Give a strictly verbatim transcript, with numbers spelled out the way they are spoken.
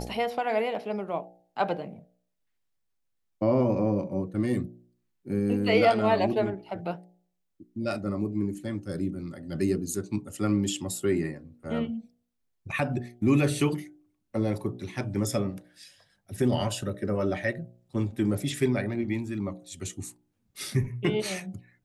مستحيل اتفرج عليها الافلام الرعب ابدا يعني. اه اه اه تمام. انت آه ايه لا انواع انا الافلام اللي مدمن. بتحبها؟ لا ده انا مدمن افلام تقريبا اجنبيه، بالذات افلام مش مصريه يعني. ف امم. لحد لولا الشغل، انا كنت لحد مثلا ألفين وعشرة كده ولا حاجه، كنت ما فيش فيلم اجنبي بينزل ما كنتش بشوفه. ايه.